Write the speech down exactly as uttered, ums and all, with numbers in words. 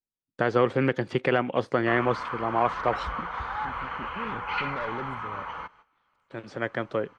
كنت عايز اقول فيلم كان فيه كلام اصلا يعني مصري، لا ما اعرفش طبعا. فيلم اولاد الذوق. كان سنة كام طيب؟